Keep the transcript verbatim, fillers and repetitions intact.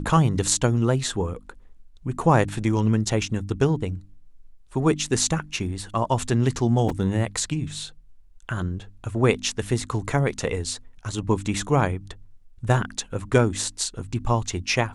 kind of stone lacework required for the ornamentation of the building, for which the statues are often little more than an excuse, and of which the physical character is, as above described, that of ghosts of departed chefs.